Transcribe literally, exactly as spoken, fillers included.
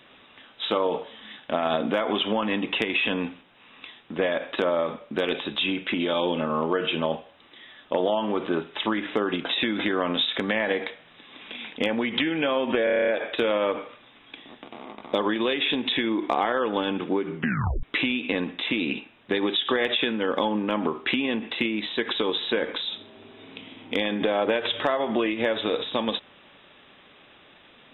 So uh, that was one indication that uh, that it's a G P O and an original, along with the three thirty-two here on the schematic. And we do know that uh, a relation to Ireland would be P and T. They would scratch in their own number, P and T six oh six. And uh, that's probably has a, some